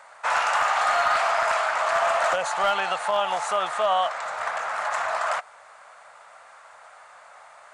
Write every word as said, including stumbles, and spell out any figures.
Best rally the final so far.